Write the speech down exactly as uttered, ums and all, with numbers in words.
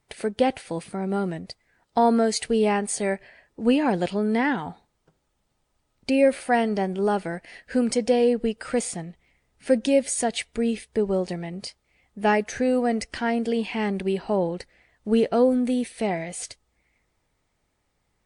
forgetful for a moment. Almost we answer, we are little now. Dear friend and lover, whom to-day we christen, forgive such brief bewilderment. Thy true and kindly hand we hold, we own thee fairest.